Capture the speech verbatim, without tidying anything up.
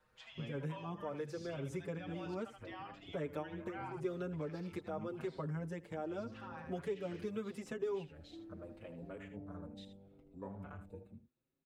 जॾहिं मां कॉलेज में अर्ज़ी करे रही हुअसि त अकाउंटेंसी जे उन्हनि वॾनि किताबनि खे पढ़ण जे ख़्याल मूंखे ॻणतियुनि में विझी छॾियो।